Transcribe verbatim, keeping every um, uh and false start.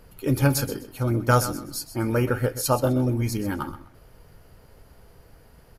intensity, killing dozens, and later hit southern Louisiana.